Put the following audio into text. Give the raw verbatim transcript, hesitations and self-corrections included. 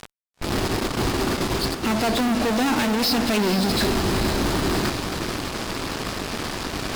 А потом куда Алиса поедет?